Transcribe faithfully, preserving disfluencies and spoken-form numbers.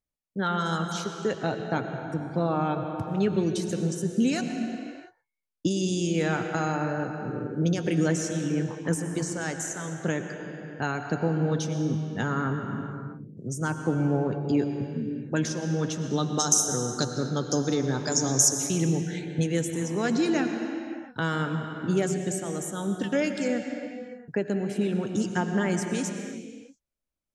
А, в четы а, так, два мне было четырнадцать лет, и, а, меня пригласили записать саундтрек, а, к такому очень, а, знаковому и большому очень блокбастеру, который на то время оказался фильму "Невеста из Гуадиля". А, я записала саундтреки к этому фильму, и одна из песен